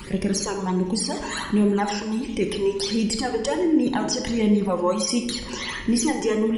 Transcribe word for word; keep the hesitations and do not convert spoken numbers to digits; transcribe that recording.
rekeresana manao kosa ny amin'ny lafiny teknika hiditra avy hatrany ny antsakrian'ny vaovao isika nisy andian'olona